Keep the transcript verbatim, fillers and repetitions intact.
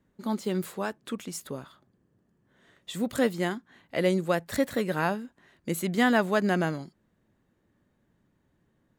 cinquantième fois toute l'histoire. Je vous préviens, elle a une voix très très grave, mais c'est bien la voix de ma maman.